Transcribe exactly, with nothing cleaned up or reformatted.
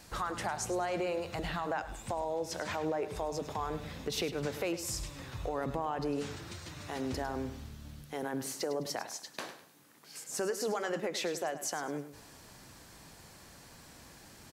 contrast lighting and how that falls, or how light falls upon the shape of a face or a body, and, um, and I'm still obsessed. So this is one of the pictures that's, um,